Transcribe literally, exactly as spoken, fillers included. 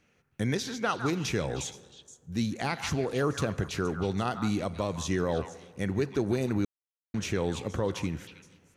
And this is not wind chills. The actual air temperature will not be above zero, and with the wind, we will have wind chills approaching